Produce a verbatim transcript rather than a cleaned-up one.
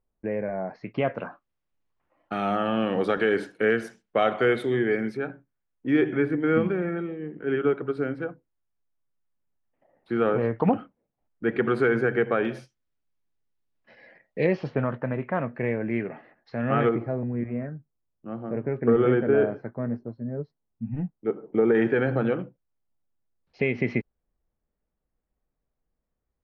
Él era psiquiatra. Ah, o sea que es, es parte de su vivencia. Y de- decime, ¿de dónde Mm. es el, el libro de qué procedencia? Sí, sabes. Eh, ¿cómo? ¿De qué procedencia, qué país? Es este norteamericano, creo, el libro. O sea, no Ah, me he lo, fijado muy bien, pero ajá. creo que la ¿Pero lo imprenta la leíste, sacó en Estados Unidos. Ujú. lo, lo leíste en español? Sí, sí, sí.